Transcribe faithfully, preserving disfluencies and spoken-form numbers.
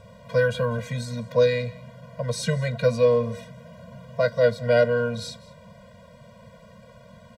players who refuses to play. I'm assuming because of Black Lives Matters